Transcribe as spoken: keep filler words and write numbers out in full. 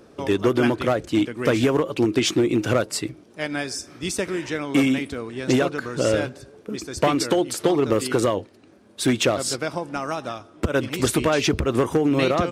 до демократії та євроатлантичної інтеграції. І як пан Столтенберг сказав в свій час, перед, виступаючи перед Верховною Радою,